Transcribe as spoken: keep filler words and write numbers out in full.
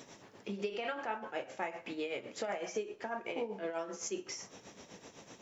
they cannot come at five P M so I said come at around six